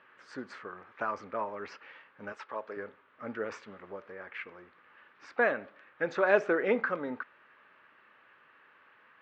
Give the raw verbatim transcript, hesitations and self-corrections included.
suits for a thousand dollars, and that's probably an underestimate of what they actually spend. And so as their income increases,